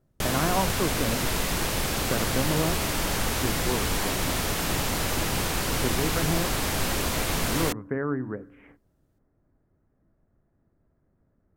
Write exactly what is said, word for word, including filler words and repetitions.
And I also think that Abimelech is worse. Because Abraham, you're very rich.